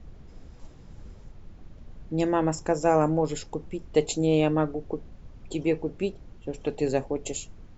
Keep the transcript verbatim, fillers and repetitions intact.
Мне мама сказала, можешь купить, точнее я могу куп тебе купить все, что ты захочешь.